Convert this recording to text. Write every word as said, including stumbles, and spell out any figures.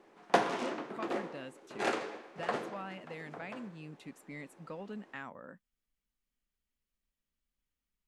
Kim Crawford does too. That's why they're inviting you to experience Golden Hour.